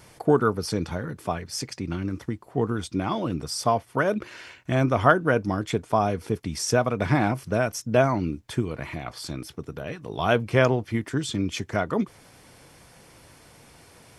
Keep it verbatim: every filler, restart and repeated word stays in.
quarter of a cent higher at five sixty-nine and three quarters now in the soft red, and the hard red March at five fifty-seven and a half. That's down two and a half cents for the day. The live cattle futures in Chicago